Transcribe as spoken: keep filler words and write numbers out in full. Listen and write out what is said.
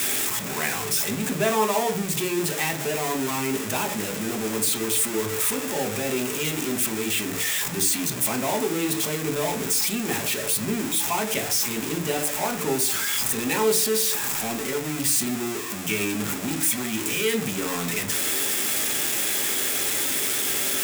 rounds. And you can bet on all of these games at bet online dot net, the number one source for football betting and information this season. Find all the latest player developments, team matchups, news, podcasts, and in-depth articles with an analysis on every single game, week three and beyond. And